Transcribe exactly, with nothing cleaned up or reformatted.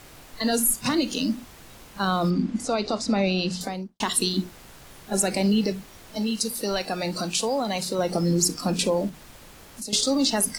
And I was panicking. Um, so I talked to my friend Kathy. I was like, I need a, I need to feel like I'm in control, and I feel like I'm losing control. So she told me she has a